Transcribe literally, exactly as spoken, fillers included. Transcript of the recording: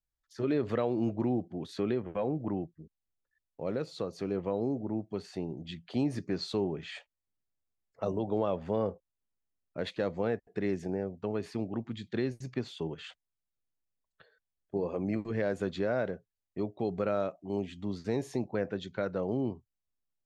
Se eu levar um grupo, se eu levar um grupo, olha só, se eu levar um grupo assim de quinze pessoas, aluga uma van, acho que a van é treze, né? Então vai ser um grupo de treze pessoas. Porra, mil reais a diária, eu cobrar uns duzentos e cinquenta de cada um,